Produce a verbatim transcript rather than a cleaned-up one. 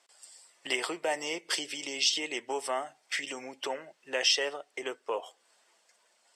Les Rubanais privilégiaient les bovins, puis le mouton, la chèvre et le porc.